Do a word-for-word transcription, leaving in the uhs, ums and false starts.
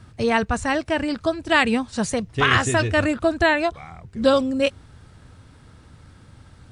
y al pasar el carril contrario, o sea, se sí, pasa sí, al sí, carril sí. contrario, wow, donde